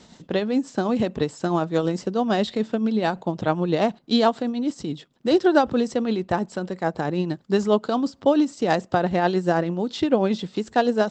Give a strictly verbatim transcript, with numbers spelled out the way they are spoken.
prevenção e repressão à violência doméstica e familiar contra a mulher e ao feminicídio. Dentro da Polícia Militar de Santa Catarina, deslocamos policiais para realizarem mutirões de fiscalização